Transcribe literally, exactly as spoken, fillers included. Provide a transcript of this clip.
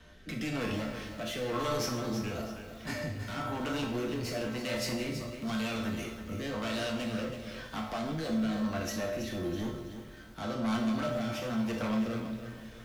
കിട്ടിയെന്ന് വരില്ല, പക്ഷെ ഉള്ളത് സംഭവം കുട്ടികളാണ്. ആ കൂട്ടത്തിൽ പോയിട്ട് ശരത്തിന്റെ അച്ഛനെയും മലയാളത്തിന്റെയും അത് വയലാറിന്റെ ആ പങ്ക് എന്താണെന്ന് മനസ്സിലാക്കി ചോദിച്ചു. അത് നമ്മുടെ ഭാഷ നമുക്ക് എത്രമാത്രം